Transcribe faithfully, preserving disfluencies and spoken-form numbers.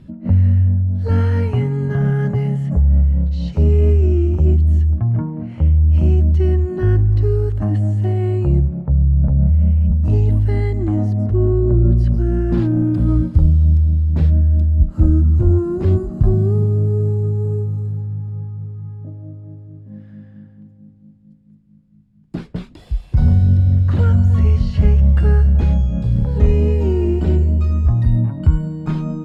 Lying on his sheets, he did not do the same. Even his boots were on. Ooh, ooh, ooh. Clumsy shaker.